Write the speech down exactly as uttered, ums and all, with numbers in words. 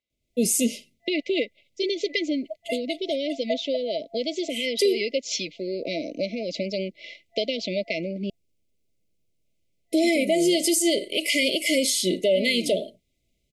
不是，对对，真的是变成我都不懂要怎么说了。我的至少还有说有一个起伏，嗯，然后我从中得到什么感悟？你对，但是就是一开一开始的那一种。嗯